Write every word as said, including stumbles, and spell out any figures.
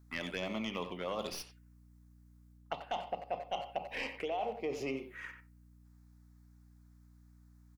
Ni el D M ni los jugadores. Claro que sí.